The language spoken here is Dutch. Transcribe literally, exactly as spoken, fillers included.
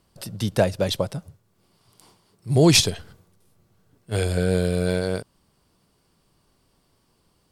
Die tijd bij Sparta? Mooiste? Uh,